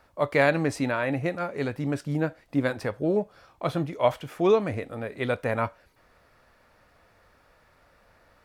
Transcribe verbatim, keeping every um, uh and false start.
og gerne med sine egne hænder eller de maskiner, de er vant til at bruge, og som de ofte fodrer med hænderne eller danner